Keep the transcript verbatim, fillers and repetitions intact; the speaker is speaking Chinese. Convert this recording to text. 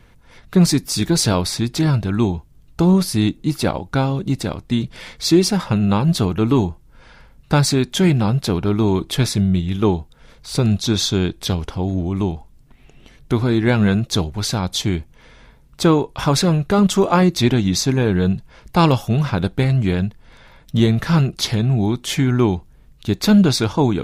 更是几个小时这样的路，都是一脚高一脚低，是一些很难走的路。但是最难走的路却是迷路，甚至是走投无路，都会让人走不下去。就好像刚出埃及的以色列人，到了红海的边缘，眼看前无去路，也真的是后有